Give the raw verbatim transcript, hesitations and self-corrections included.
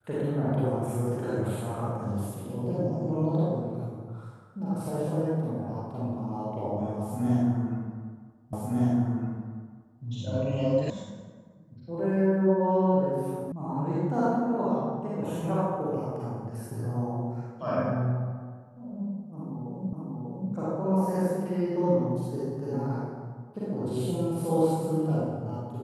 的な議論が続いてたりはしなかったんですけど、でもいろんなところでなんか、なんか最初はやったのがあったのかなとは思いますね。うん。うん。それはですね、まあ、あの、行ったところが結構進学校だったんですけど、あの、あの、学校の成績どんどん落ちていって、なんか結構自信喪失みたいになって